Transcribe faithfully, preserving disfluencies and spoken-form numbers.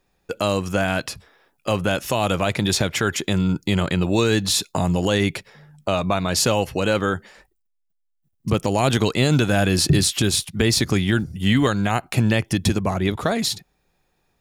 of that of that thought of I can just have church in, you know, in the woods, on the lake, uh, by myself, whatever. But the logical end of that is is just basically you're you are not connected to the body of Christ.